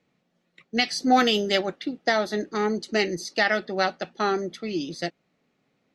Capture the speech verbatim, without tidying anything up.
Next morning there were two thousand armed men scattered throughout the palm trees.